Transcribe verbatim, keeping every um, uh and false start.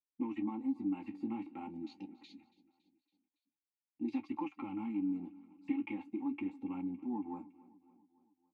nousimaan ensimmäiseksi naispääministeriksi. Lisäksi koskaan aiemmin selkeästi oikeistolainen puolue